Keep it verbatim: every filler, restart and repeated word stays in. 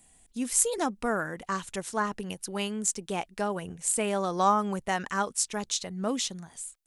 You've seen a bird, after flapping its wings to get going, sail along with them outstretched and motionless.